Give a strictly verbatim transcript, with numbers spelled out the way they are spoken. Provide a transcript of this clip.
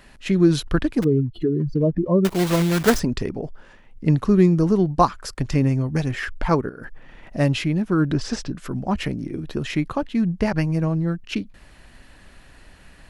She was particularly curious about the articles on your dressing table, including the little box containing a reddish powder, and she never desisted from watching you till she caught you dabbing it on your cheek.